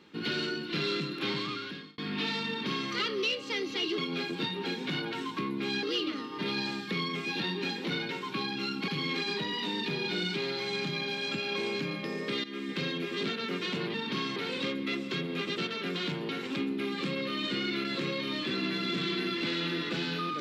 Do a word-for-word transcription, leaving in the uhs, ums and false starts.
Minsan sa'yo. Uwi na.